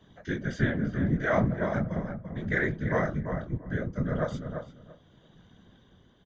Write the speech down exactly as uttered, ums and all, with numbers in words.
kõige seemned on ideaalne vahepaar ning eriti roheline jupp on talle raske.